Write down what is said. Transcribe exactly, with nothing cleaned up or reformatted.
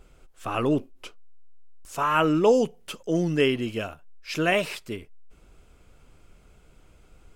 Fallot. Fallot, Unnötiger, Schlechte.